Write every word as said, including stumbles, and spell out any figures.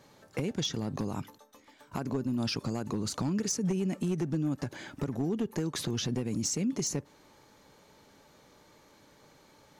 Eipaši Latgolā. Atgādinošu, ka Latgolas kongresa dīna īdibinota par gūdu tūkstoš deviņi simti septiņdesmit